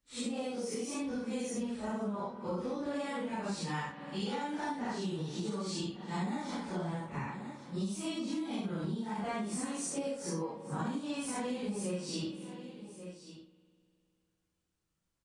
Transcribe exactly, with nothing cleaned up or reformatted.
指令と推薦特別に双子の弟であるタバシがリアルファンタジーに騎乗しなな着となった。にせんじゅうねんの新潟にさいステークスを満員されるに制し